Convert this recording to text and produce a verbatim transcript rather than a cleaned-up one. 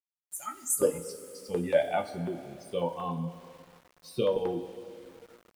honestly. So, so yeah, absolutely. So um, so